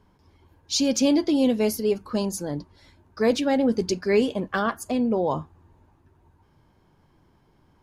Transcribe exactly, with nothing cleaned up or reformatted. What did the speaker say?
She attended the University of Queensland, graduating with a degree in Arts and Law.